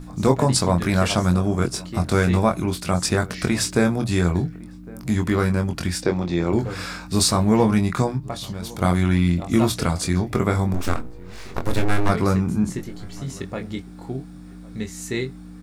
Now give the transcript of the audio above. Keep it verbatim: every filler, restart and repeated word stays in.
Dokonca vám prinášame novú vec a to je nová ilustrácia k tristému dielu, k jubilejnému tristému dielu. So Samuelom Rinikom sme spravili ilustráciu prvého muža. Budeme mať len...